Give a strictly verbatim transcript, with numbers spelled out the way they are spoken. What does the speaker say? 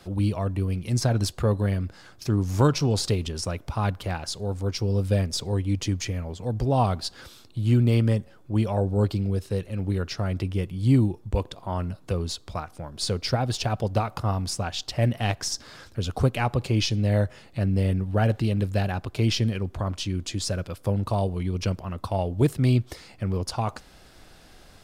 we are doing inside of this program through virtual stages like podcasts or virtual events or YouTube channels or blogs. You name it, we are working with it, and we are trying to get you booked on those platforms. So travis chappell dot com slash ten X. There's a quick application there, and then right at the end of that application, it'll prompt you to set up a phone call where you'll jump on a call with me, and we'll talk